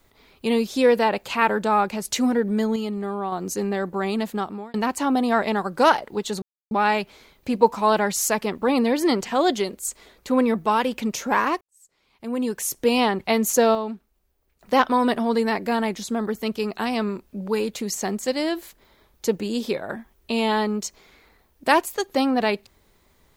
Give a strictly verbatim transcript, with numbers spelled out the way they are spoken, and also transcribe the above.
You know, you hear that a cat or dog has two hundred million neurons in their brain, if not more. And that's how many are in our gut, which is why people call it our second brain. There's an intelligence to when your body contracts and when you expand. And so that moment holding that gun, I just remember thinking, I am way too sensitive to be here. And that's the thing that I